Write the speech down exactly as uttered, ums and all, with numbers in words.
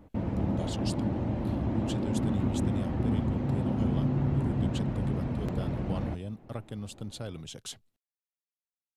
tasosta. Yksityisten ihmisten ja perikuntien ohella yritykset tekevät työtään vanhojen rakennusten säilymiseksi.